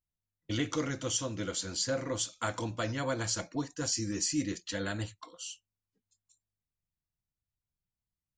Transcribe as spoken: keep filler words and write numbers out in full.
El eco retozón de los cencerros acompañaba las apuestas y decires chalanescos.